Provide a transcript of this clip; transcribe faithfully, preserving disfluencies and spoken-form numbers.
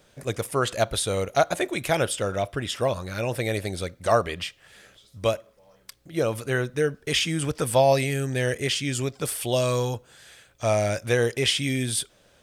Like the first episode, I, I think we kind of started off pretty strong. I don't think anything's like garbage, but you know, there there are issues with the volume, there are issues with the flow, uh, there are issues